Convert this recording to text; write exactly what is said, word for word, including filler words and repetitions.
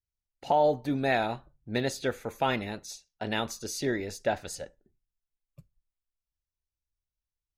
Paul Doumer, Minister for Finance, announced a serious deficit.